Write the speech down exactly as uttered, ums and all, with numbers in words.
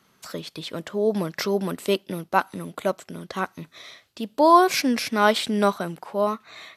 Richtig, und toben und schoben und fickten und backen und klopften und hacken. Die Burschen schnarchten noch im Chor,